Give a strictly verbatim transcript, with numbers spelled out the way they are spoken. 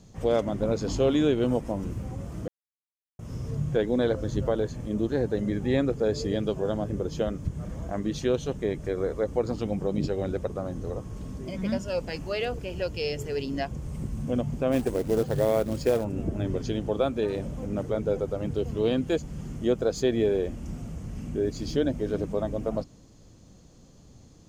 pueda mantenerse sólido, y vemos con que alguna de las principales industrias está invirtiendo, está decidiendo programas de inversión ambiciosos que, que refuerzan su compromiso con el departamento, ¿verdad? En este caso de Paicueros, ¿qué es lo que se brinda? Bueno, justamente Paicueros acaba de anunciar un, una inversión importante en una planta de tratamiento de efluentes y otra serie de, de decisiones que ellos les podrán contar más.